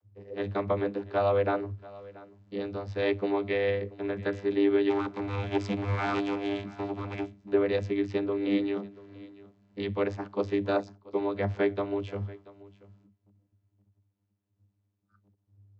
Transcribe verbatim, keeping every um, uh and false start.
el campamento es cada verano. Y entonces como que en el tercer libro yo tengo diecinueve años y se supone que debería seguir siendo un niño. Y por esas cositas como que afecta mucho.